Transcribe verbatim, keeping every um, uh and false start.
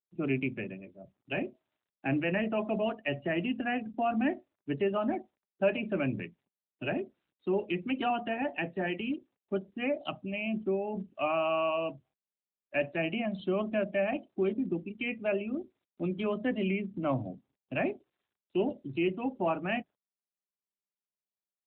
Security पे रहेगा, right. And when I talk about HID tracked format which is on a thirty seven bit, right. सो इसमें क्या होता है, एचआईडी खुद से अपने जो एचआईडी इंश्योर करता है कि कोई भी डुप्लीकेट वैल्यू उनकी ओर से रिलीज ना हो, राइट। तो ये जो फॉर्मेट